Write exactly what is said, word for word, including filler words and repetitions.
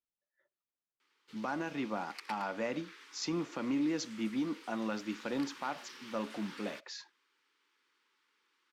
Van arribar a haver-hi cinc famílies vivint en les diferents parts del complex.